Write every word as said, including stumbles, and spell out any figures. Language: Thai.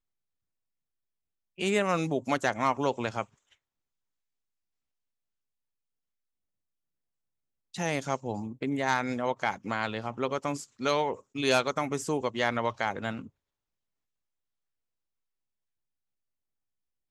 เอเลี่ยนมันบุกมาจากนอกโลกเลยครับใช่ครับผมเป็นยานอวกาศมาเลยครับแล้วก็ต้องแล้วเรือก็ต้องไปสู้กับยานอวกาศนั้น